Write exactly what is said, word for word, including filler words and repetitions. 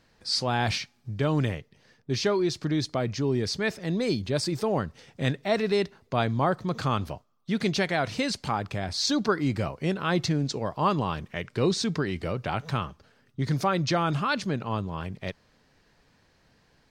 slash donate. The show is produced by Julia Smith and me, Jesse Thorne, and edited by Mark McConville. You can check out his podcast, Super Ego, in iTunes or online at go super ego dot com. You can find John Hodgman online at